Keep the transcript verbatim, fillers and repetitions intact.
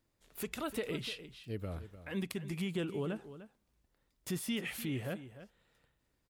فكرته إيش؟ عندك الدقيقة الأولى تسيح فيها